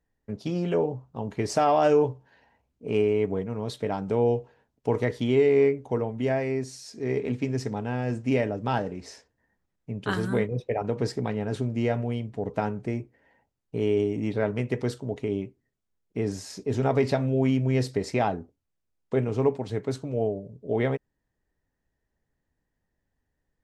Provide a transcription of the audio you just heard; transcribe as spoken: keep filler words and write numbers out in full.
tranquilo, aunque es sábado. Eh, bueno, no, esperando, porque aquí en Colombia es eh, el fin de semana es Día de las Madres. Entonces, Ah, bueno, esperando pues que mañana es un día muy importante eh, y realmente pues como que es, es una fecha muy, muy especial. Pues no solo por ser pues como obviamente